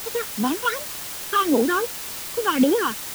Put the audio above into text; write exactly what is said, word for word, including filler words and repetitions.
Nón lắm. Hai ngủ đâu? Có vài đứa à?